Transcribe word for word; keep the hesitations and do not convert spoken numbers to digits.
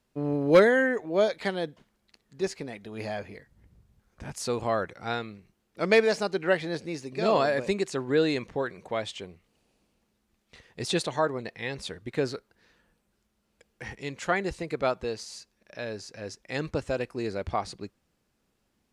Where, what kind of disconnect do we have here? That's so hard. Um, or maybe that's not the direction this needs to go. No, I, I think it's a really important question. It's just a hard one to answer because in trying to think about this as as empathetically as I possibly